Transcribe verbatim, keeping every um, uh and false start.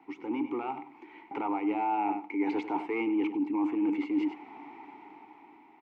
sostenible, treballar, que ja s'està fent i es continua fent en eficiència.